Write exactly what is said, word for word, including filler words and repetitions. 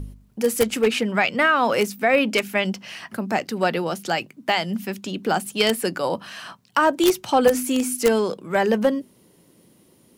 the situation right now is very different compared to what it was like then, fifty plus years ago. Are these policies still relevant?